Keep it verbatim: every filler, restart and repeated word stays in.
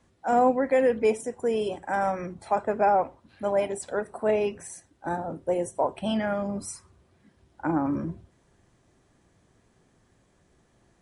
Oh, we're going to basically um, talk about the latest earthquakes, uh, latest volcanoes. Um,